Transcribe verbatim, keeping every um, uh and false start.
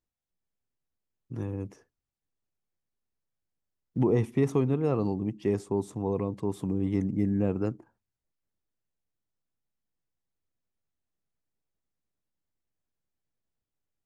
Evet. Bu F P S oyunları aran oldu mu? Hiç C S olsun, Valorant olsun böyle yeni, yenilerden.